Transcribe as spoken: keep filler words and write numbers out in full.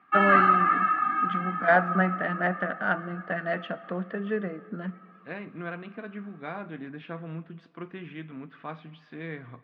estão aí divulgados na internet, na internet à torta e à direita, né? É, não era nem que era divulgado, eles deixavam muito desprotegido, muito fácil de ser